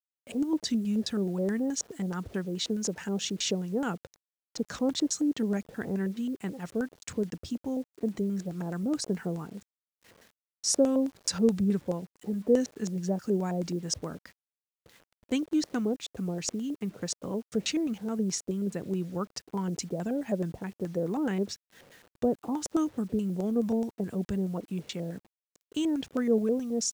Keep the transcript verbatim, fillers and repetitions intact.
able to use her awareness and observations of how she's showing up to consciously direct her energy and effort toward the people and things that matter most in her life. So, so beautiful, and this is exactly why I do this work. Thank you so much to Marcy and Crystal for sharing how these things that we've worked on together have impacted their lives, but also for being vulnerable and open in what you share, and for your willingness